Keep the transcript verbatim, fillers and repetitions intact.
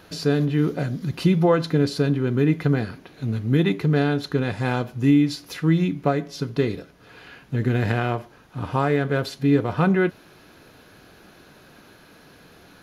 send you, a, the keyboard's going to send you a MIDI command. And the MIDI command is going to have these three bytes of data. They're going to have a high M F S V of one hundred,